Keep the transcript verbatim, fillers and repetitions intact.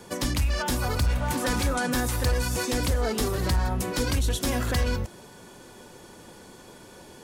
Забила настрой, я делаю нам, ты пишешь мне хей.